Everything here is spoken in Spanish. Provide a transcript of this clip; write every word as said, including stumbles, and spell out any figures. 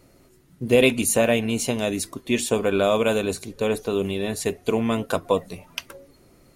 Derek y Sarah inician a discutir sobre la obra del escritor estadounidense Truman Capote.